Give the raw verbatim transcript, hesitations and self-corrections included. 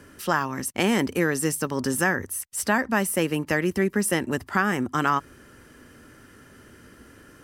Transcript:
flowers, and irresistible desserts. Start by saving thirty-three percent with Prime on all